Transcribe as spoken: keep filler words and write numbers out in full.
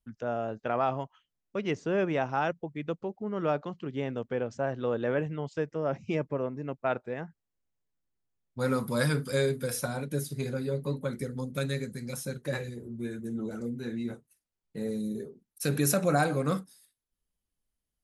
el trabajo. Oye, eso de viajar, poquito a poco uno lo va construyendo, pero, ¿sabes? Lo del Everest no sé todavía por dónde uno parte, ¿ah? Bueno, puedes em- empezar, te sugiero yo, con cualquier montaña que tengas cerca de- de- del lugar donde vivas. Eh, Se empieza por algo, ¿no?